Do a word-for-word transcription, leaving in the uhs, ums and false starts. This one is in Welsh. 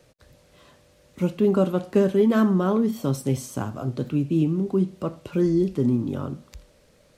Rydw i'n gorfod gyrru'n aml wythnos nesaf, ond dydw i ddim yn gwybod pryd yn union.